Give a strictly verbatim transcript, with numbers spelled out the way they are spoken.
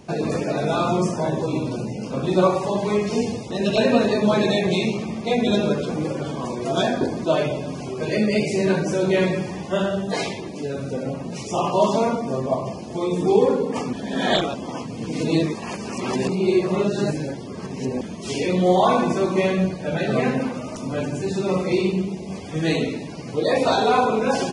allowance four point two. طب four point two لان غالبا الام واي ده جاي منين؟ جاي من البرشر. تمام؟ طيب فالام اكس هنا بتساوي كام؟ ها؟ تسعتاشر فاصلة أربعة. الام واي بتساوي كام؟ ثمانية. ما تنساش تضرب ايه؟ في مية. والاف على